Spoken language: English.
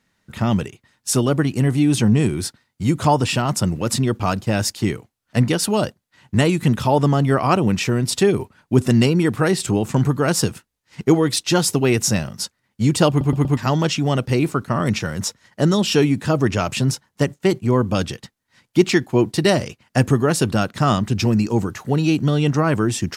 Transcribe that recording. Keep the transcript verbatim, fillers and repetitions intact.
Comedy, celebrity interviews, or news, you call the shots on what's in your podcast queue. And guess what? Now you can call them on your auto insurance too with the Name Your Price tool from Progressive. It works just the way it sounds. You tell Progressive how much you want to pay for car insurance, and they'll show you coverage options that fit your budget. Get your quote today at Progressive dot com to join the over twenty-eight million drivers who